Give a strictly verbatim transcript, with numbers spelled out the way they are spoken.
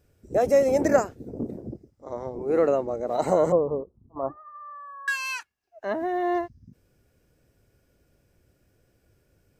ஏன் எந்திரா உயிரோட தான் பார்க்குறான். ஆமாம்